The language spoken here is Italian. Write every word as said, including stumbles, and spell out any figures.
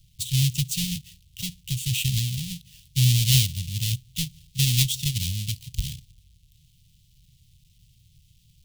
strumentazione tutto faceva in lui un erede diretto del nostro grande Couperin.